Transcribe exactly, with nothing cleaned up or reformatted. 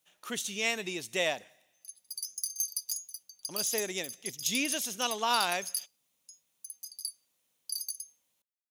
Christianity is dead. I'm going to say that again. If, if Jesus is not alive,